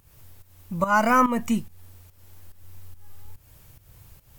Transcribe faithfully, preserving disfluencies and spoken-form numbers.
Baramati,